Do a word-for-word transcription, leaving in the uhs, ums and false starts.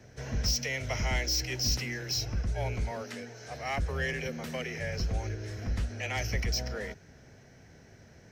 stand behind skid steers on the market. I've operated it, my buddy has one, and I think it's great.